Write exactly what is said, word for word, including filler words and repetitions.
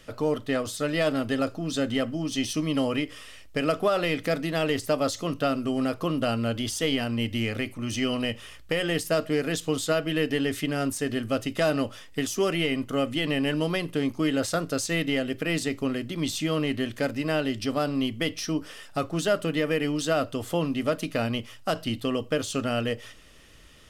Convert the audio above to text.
La Corte australiana dell'accusa di abusi su minori, per la quale il cardinale stava scontando una condanna di sei anni di reclusione. Pell è stato il responsabile delle finanze del Vaticano e il suo rientro avviene nel momento in cui la Santa Sede è alle prese con le dimissioni del cardinale Giovanni Becciu, accusato di avere usato fondi vaticani a titolo personale.